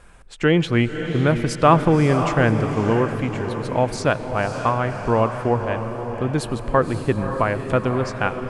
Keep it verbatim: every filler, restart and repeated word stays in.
Strangely, the Mephistophelian trend of the lower features was offset by a high, broad forehead, though this was partly hidden by a featherless hat.